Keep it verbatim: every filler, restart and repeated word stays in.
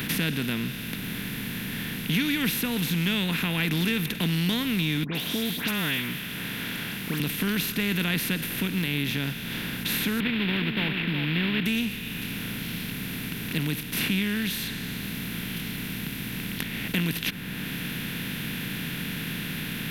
said to them, "You yourselves know how I lived among you the whole time, from the first day that I set foot in Asia, serving the Lord with all humility and with tears and with